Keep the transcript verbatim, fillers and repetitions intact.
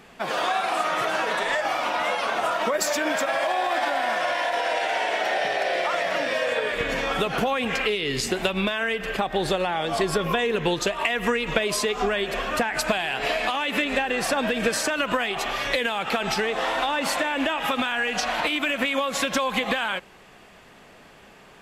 Question to order. The point is that the married couples allowance is available to every basic rate taxpayer. I think that is something to celebrate in our country. I stand up for marriage, even if he wants to talk it down.